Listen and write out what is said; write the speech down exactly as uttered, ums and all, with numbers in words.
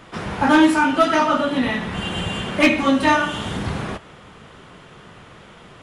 आता मी सांगतो त्या पद्धतीने एक दोन चार